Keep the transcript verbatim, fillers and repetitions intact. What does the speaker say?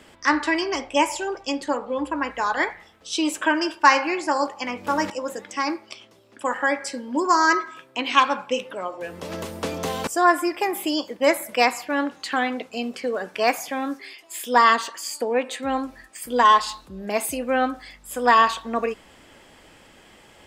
I'm turning a guest room into a room for my daughter. She's currently five years old, and I felt like it was a time for her to move on and have a big girl room. So as you can see, this guest room turned into a guest room slash storage room slash messy room slash nobody